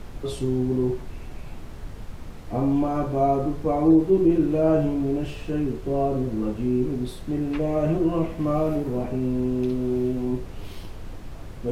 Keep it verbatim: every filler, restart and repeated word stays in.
رسوله أما بعد فأعوذ بالله من الشيطان الرجيم بسم الله الرحمن الرحيم